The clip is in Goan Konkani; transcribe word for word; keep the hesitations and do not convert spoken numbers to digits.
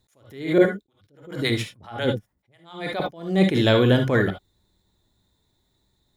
फतेहगड, उत्तर प्रदेश, भारत हें नांव एका पोरन्या किल्ल्यावयल्यान पडलां.